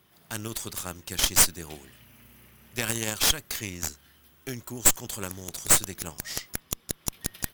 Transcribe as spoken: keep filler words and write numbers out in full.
un autre drame caché se déroule. Derrière chaque crise, une course contre la montre se déclenche.